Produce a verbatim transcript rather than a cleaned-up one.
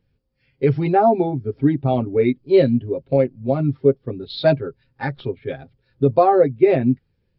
If we now move the three-pound weight in to a point one foot from the center axle shaft, the bar again